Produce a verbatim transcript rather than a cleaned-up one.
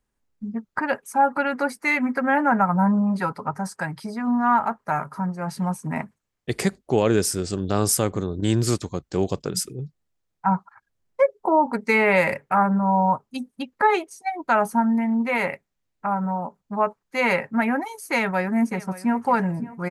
で、クラサークルとして認められるのはなんか何人以上とか確かに基準があった感じはしますね。え、結構あれです。そのダンスサークルの人数とかって多かったです？あ、結構多くて、あの、い、一回いちねんからさんねんで、あの、終わって、まあよねん生はよねん生卒業公演を